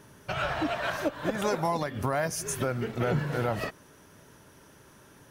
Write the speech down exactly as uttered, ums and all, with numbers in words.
These look more like breasts than, than you know.